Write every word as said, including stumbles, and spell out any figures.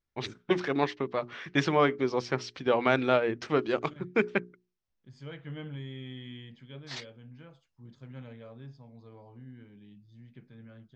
Vraiment, je peux pas. Laissez-moi avec mes anciens Spider-Man là et tout va bien. Ouais. Et c'est vrai que même les. Tu regardais les Avengers, tu pouvais très bien les regarder sans avoir vu euh, les dix-huit Captain America